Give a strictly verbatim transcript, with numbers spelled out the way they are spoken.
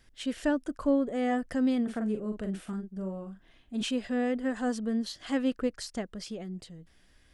She felt the cold air come in from the open front door, and she heard her husband's heavy quick step as he entered.